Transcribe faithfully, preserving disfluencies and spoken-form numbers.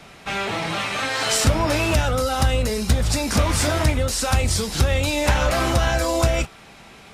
Slowly out of line and drifting closer in your sight, so play it out, I'm wide awake.